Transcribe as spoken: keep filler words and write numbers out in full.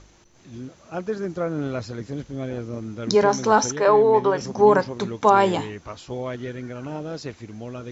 Яросlavskая область, город Тупая.